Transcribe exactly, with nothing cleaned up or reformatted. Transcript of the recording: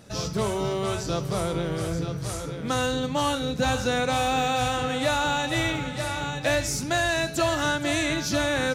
تو سفر من منتظرم، یعنی اسم تو همیشه